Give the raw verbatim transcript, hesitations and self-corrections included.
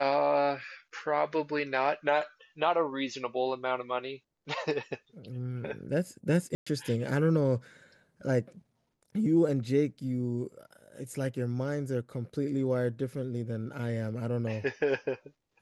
Uh, probably not. Not not a reasonable amount of money. Mm, that's that's interesting. I don't know, like you and Jake, you it's like your minds are completely wired differently than I am. I don't know.